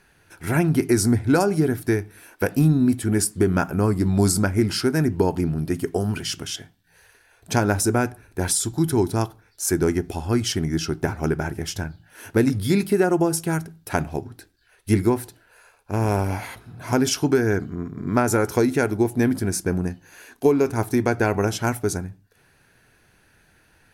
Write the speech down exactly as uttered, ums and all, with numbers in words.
رنگ اضمحلال گرفته و این میتونست به معنای مضمحل شدن باقی مونده که عمرش باشه. چند لحظه بعد در سکوت اتاق صدای پاهایی شنیده شد در حال برگشتن، ولی گیل که در رو باز کرد تنها بود. گیل گفت حالش خوبه، معذرت خواهی کرد و گفت نمیتونست بمونه. قول داد هفته بعد دربارش حرف بزنه.